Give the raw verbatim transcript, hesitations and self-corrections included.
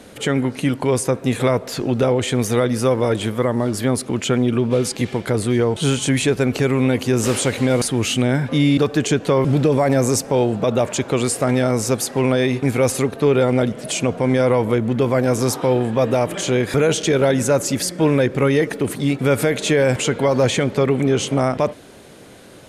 W ciągu kilku ostatnich lat udało się zrealizować w ramach Związku Uczelni Lubelskich, pokazują, że rzeczywiście ten kierunek jest ze wszech miar słuszny i dotyczy to budowania zespołów badawczych, korzystania ze wspólnej infrastruktury analityczno-pomiarowej, budowania zespołów badawczych, wreszcie realizacji wspólnej projektów i w efekcie przekłada się to również na